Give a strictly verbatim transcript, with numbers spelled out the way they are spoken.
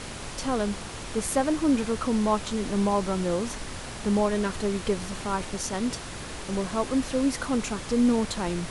Tell him the seven hundred will come marching into Marlborough Mills the morning after he gives the five percent, and will help him through his contract in no time.